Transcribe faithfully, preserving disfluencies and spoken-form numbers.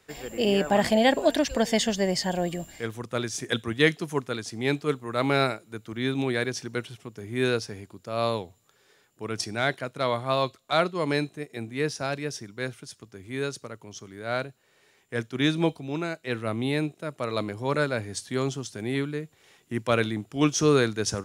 eh, para generar otros procesos de desarrollo. El, el proyecto Fortalecimiento del Programa de Turismo y Áreas Silvestres Protegidas, ejecutado por el SINAC, ha trabajado arduamente en diez áreas silvestres protegidas para consolidar el turismo como una herramienta para la mejora de la gestión sostenible y para el impulso del desarrollo